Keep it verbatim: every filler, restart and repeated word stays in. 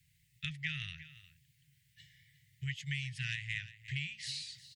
of God, which means I have peace